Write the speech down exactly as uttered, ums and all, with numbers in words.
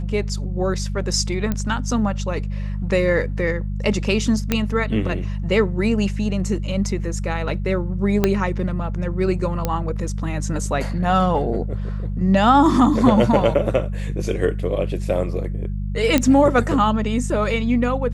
gets worse for the students. Not so much like their their education's being threatened, mm-hmm. but they're really feeding to, into this guy. Like they're really hyping him up and they're really going along with his plans. And it's like, no, no. Does it hurt to watch? It sounds like it. It's more of a comedy. So, and you know what